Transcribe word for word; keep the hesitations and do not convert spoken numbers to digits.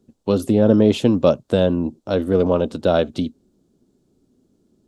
was the animation, but then I really wanted to dive deep